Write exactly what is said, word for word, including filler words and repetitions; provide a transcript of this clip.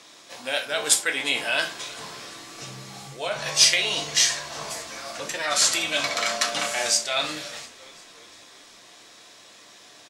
That, that was pretty neat, huh? What a change. Look at how Stephen has done